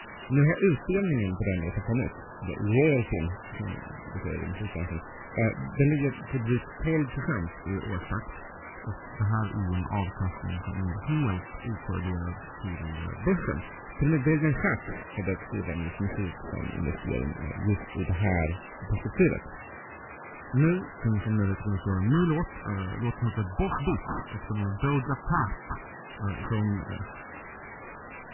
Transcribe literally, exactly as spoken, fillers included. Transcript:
Nu har utdelningen på den jag har kommit, royaltyn, den ligger på drygt tolv procent i årstakt. Och det här är en avkastning som är helt utfördelad till börsen. Till och med Goldman Sachs har börjat skriva en princip som investering just i det här perspektivet. Nu finns en möjlighet att göra en ny låt. Låten heter Boss Beat, som är en Doja Cat som